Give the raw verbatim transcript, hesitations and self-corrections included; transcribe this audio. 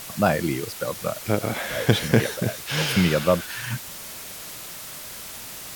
Nej, Leo spelar på det här. Jag är förnedrad.